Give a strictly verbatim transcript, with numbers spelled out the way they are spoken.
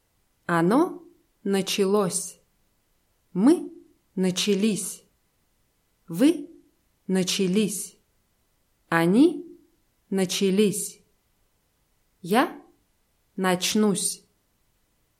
Оно началось. Мы начались. Вы начались. Они начались. Я начнусь.